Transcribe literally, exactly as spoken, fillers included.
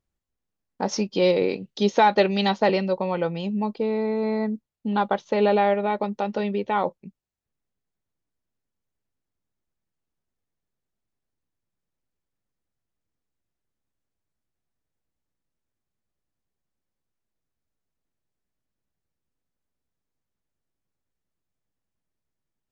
Así que quizá termina saliendo como lo mismo que una parcela, la verdad, con tantos invitados.